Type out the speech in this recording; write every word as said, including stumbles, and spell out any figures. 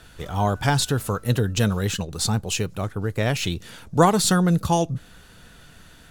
Our pastor for intergenerational discipleship, Doctor Rick Ashe, brought a sermon called